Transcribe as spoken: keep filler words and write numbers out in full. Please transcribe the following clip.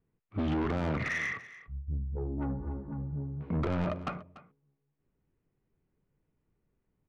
زرار باء